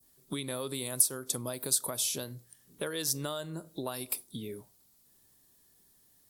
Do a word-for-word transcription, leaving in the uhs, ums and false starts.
We know the answer to Micah's question. There is none like you.